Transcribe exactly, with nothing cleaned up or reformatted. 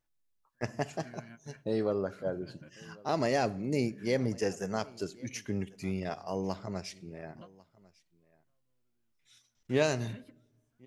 Çıkıyor yani. Eyvallah kardeşim. Ama ya ne yemeyeceğiz de ne yapacağız? Üç günlük dünya Allah'ın aşkına ya. Yani. Peki